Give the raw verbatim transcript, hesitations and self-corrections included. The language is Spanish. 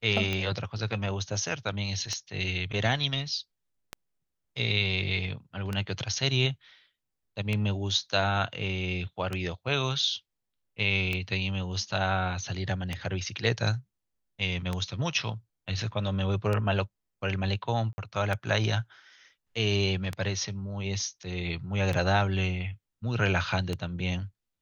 Eh, Ok. otra cosa que me gusta hacer también es este, ver animes, eh, alguna que otra serie. También me gusta eh, jugar videojuegos. Eh, también me gusta salir a manejar bicicleta. Eh, me gusta mucho. A veces cuando me voy por el malo- por el malecón, por toda la playa, eh, me parece muy, este, muy agradable, muy relajante también.